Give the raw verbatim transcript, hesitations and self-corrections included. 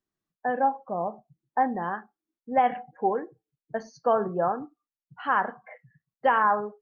yr ogof yna, Lerpwl, ysgolion, parc, dal